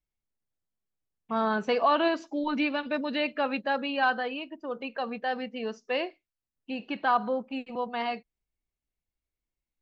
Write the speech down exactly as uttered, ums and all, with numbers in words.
हाँ सही। और स्कूल जीवन पे मुझे एक कविता भी याद आई, एक छोटी कविता भी थी उस पे कि किताबों की वो महक